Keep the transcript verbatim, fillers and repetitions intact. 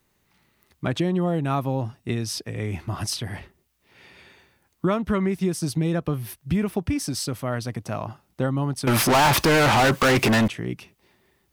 My January novel is a monster. Run Prometheus is made up of beautiful pieces so far as I could tell. There are moments of laughter, heartbreak, and intrigue.